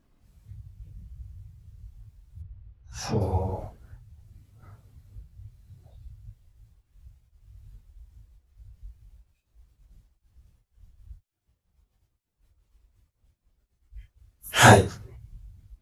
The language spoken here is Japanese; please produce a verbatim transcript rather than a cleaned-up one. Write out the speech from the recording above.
そう。はい。